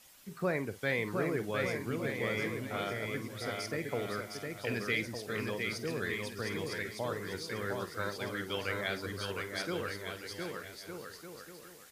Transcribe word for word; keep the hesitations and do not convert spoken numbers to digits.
claim to fame really was really was a fifty percent stakeholder in the Daisy Springville Distillery, Springville State Park distillery we're currently rebuilding as a rebuilding distillery.